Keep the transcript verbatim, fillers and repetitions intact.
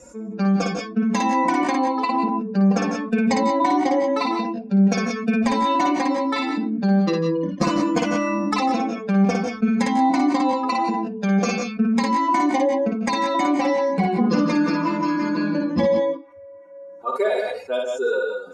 Okay, that's uh